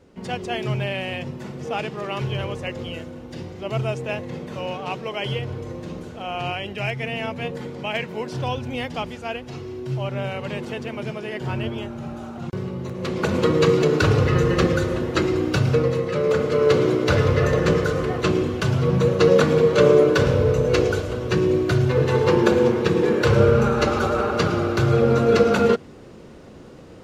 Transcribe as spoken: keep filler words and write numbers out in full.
अच्छा अच्छा इन्होंने सारे प्रोग्राम जो हैं वो सेट किए हैं, ज़बरदस्त है। तो आप लोग आइए, एंजॉय करें। यहाँ पे बाहर फूड स्टॉल्स भी हैं काफ़ी सारे और बड़े अच्छे अच्छे मज़े मज़े के खाने भी हैं।